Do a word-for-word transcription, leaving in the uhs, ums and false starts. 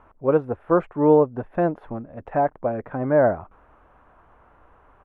What is the first rule of defense when attacked by a chimera?